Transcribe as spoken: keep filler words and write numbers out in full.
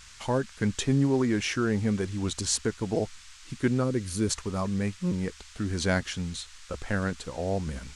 heart continually assuring him that he was despicable, he could not exist without making it, through his actions, apparent to all men.